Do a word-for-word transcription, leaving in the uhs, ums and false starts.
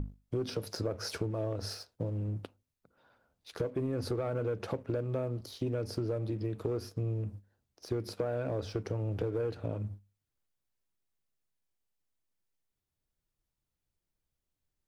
Wirtschaftswachstum aus. Und ich glaube, Indien ist sogar einer der Top-Länder mit China zusammen, die die größten C O zwei Ausschüttungen der Welt haben.